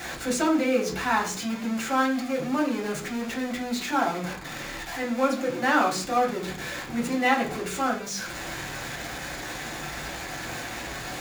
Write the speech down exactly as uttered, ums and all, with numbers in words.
For some days past he had been trying to get money enough to return to his tribe, and was but now started with inadequate funds.